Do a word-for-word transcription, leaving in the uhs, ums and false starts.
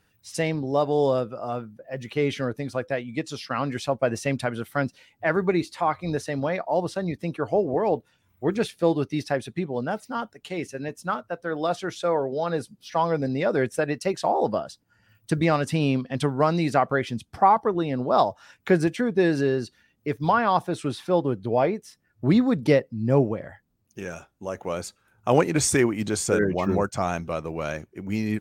same level of, of education or things like that. You get to surround yourself by the same types of friends. Everybody's talking the same way. All of a sudden you think your whole world, we're just filled with these types of people. And that's not the case. And it's not that they're lesser so, or one is stronger than the other. It's that it takes all of us to be on a team and to run these operations properly and well. Because the truth is, is if my office was filled with Dwights, we would get nowhere. Yeah, likewise. I want you to say what you just said Very one true. more time, by the way. We